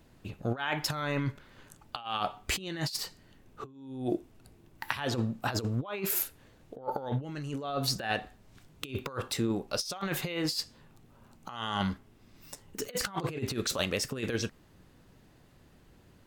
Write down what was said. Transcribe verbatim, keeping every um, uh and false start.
ragtime uh, pianist who has a has a wife or, or a woman he loves that gave birth to a son of his. Um, it's, it's complicated to explain. Basically, there's a